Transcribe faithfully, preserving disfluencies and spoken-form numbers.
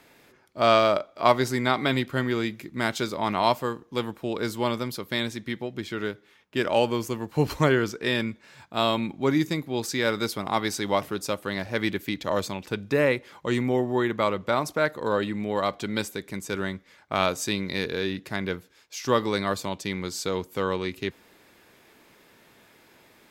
Uh, obviously, not many Premier League matches on offer. Liverpool is one of them, so fantasy people, be sure to get all those Liverpool players in. Um, what do you think we'll see out of this one? Obviously, Watford suffering a heavy defeat to Arsenal today. Are you more worried about a bounce back, or are you more optimistic considering uh, seeing a, a kind of struggling Arsenal team was so thoroughly capable?